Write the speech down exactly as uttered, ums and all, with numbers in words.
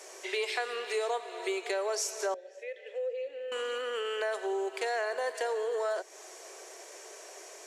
بحمد ربك واستغفره إنه كان توابا.